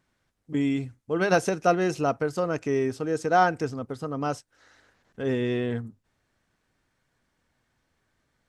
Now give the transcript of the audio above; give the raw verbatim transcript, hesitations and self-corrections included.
y volver a ser tal vez la persona que solía ser antes, una persona más, eh,